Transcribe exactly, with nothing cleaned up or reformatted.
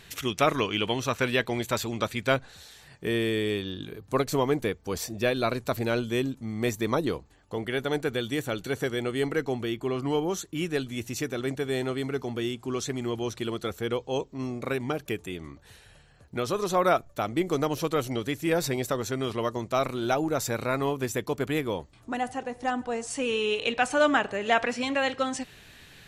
disfrutarlo, y lo vamos a hacer ya con esta segunda cita eh, próximamente, pues ya en la recta final del mes de mayo. Concretamente del diez al trece de noviembre con vehículos nuevos y del diecisiete al veinte de noviembre con vehículos seminuevos, kilómetro cero o remarketing. Nosotros ahora también contamos otras noticias. En esta ocasión nos lo va a contar Laura Serrano desde Cope Priego. Buenas tardes, Fran. Pues sí, el pasado martes la presidenta del Consejo